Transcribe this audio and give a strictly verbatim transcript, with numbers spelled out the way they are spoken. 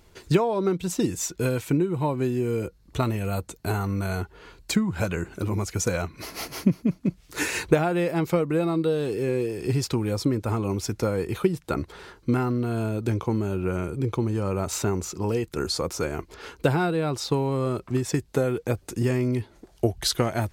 Ja, men precis. För nu har vi ju planerat en uh, two-header, eller vad man ska säga. Det här är en förberedande uh, historia som inte handlar om att sitta i skiten. Men uh, den, kommer, uh, den kommer göra sense later, så att säga. Det här är alltså, vi sitter ett gäng och ska äta